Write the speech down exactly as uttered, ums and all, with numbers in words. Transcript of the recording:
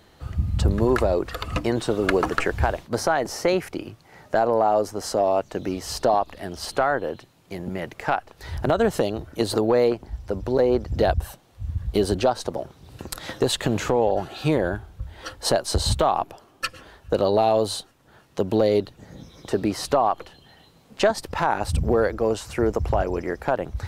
to move out into the wood that you're cutting. Besides safety, that allows the saw to be stopped and started in mid-cut. Another thing is the way the blade depth is adjustable. This control here sets a stop that allows the blade to be stopped just past where it goes through the plywood you're cutting.